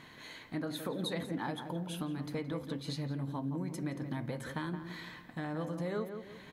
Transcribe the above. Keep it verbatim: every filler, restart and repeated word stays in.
En dat is voor ons echt een uitkomst, want mijn twee dochtertjes hebben nogal moeite met het naar bed gaan. Uh, we hadden het heel